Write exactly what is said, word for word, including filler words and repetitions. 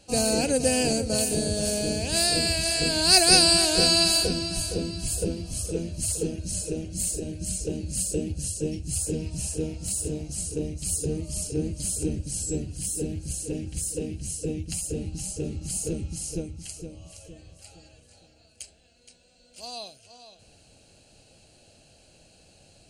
درد منه